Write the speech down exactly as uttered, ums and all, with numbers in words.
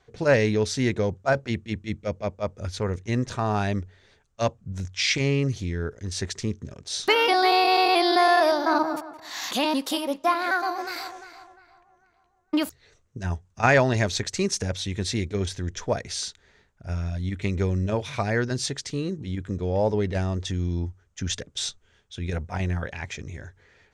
play, you'll see it go up, beep, beep, beep, up, up, up, uh, sort of in time up the chain here in sixteenth notes. Feeling love, can you keep it down? You now, I only have sixteen steps, so you can see it goes through twice. Uh, you can go no higher than sixteen, but you can go all the way down to two steps. So you get a binary action here.